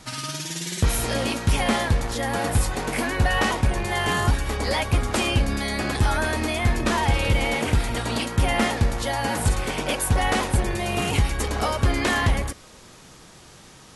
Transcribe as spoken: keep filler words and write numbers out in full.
So you can't just come back now like a demon uninvited. No, you can't just expect me to open my